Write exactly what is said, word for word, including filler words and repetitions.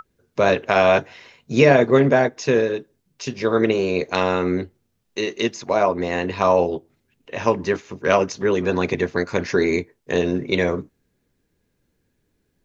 But uh, yeah, going back to to Germany, um, it, it's wild, man. How how different? How it's really been like a different country, and you know,